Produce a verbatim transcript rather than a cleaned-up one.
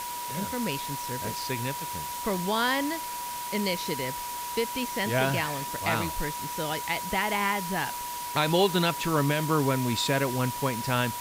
yeah. information service. That's significant. For one initiative, fifty cents yeah. a gallon for wow. every person. So I, I, that adds up. I'm old enough to remember when we said at one point in time,